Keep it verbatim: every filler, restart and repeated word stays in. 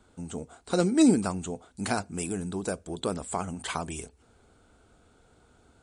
当中，他的命运当中，你看每个人都在不断的发生差别。